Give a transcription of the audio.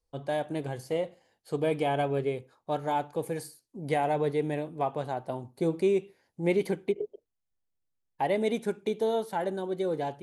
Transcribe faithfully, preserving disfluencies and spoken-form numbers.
होता है अपने घर से सुबह ग्यारह बजे, और रात को फिर ग्यारह बजे मैं वापस आता हूँ, क्योंकि मेरी छुट्टी, अरे मेरी छुट्टी तो साढ़े नौ बजे हो जाती